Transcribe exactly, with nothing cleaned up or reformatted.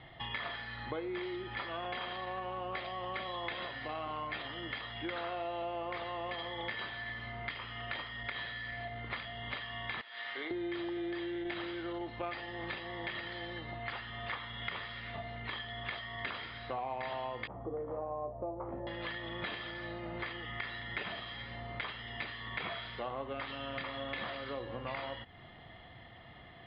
सहगण Raghunath